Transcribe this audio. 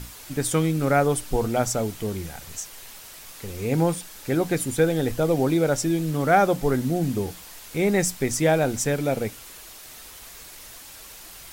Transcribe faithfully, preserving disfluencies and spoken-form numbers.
son ignorados por las autoridades. Creemos que lo que sucede en el Estado Bolívar ha sido ignorado por el mundo, en especial al ser la región